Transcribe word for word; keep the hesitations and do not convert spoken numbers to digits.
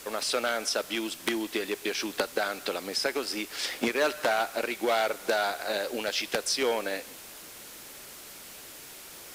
Un'assonanza beauty gli è piaciuta tanto, l'ha messa così, in realtà riguarda eh, una citazione